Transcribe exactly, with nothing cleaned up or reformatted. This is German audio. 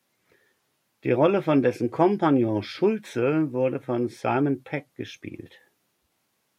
Die Rolle von dessen Kompagnon Schulze wurde von Simon Pegg gespielt.